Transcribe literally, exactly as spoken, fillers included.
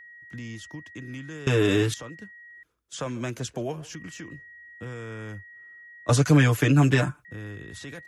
blive skudt en lille øh, sonde, som man kan spore cykeltyven. Øh, og så kan man jo finde ham der, øh, sikkert